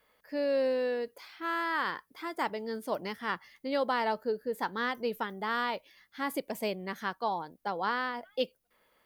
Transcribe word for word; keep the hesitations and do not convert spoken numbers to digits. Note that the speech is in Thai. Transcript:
คือถ้า ถ้าจ่ายเป็นเงินสดเนี่ยค่ะ นโยบายเราคือ คือสามารถ refund ได้ ห้าสิบเปอร์เซ็นต์ นะคะก่อน แต่ว่าอีก